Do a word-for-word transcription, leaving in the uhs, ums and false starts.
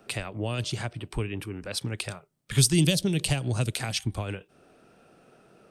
account, why aren't you happy to put it into an investment account? Because the investment account will have a cash component.